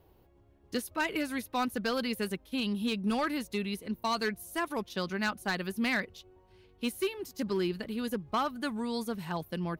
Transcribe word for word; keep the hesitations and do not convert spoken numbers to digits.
Despite his responsibilities as a king, he ignored his duties and fathered several children outside of his marriage. He seemed to believe that he was above the rules of health and mortality.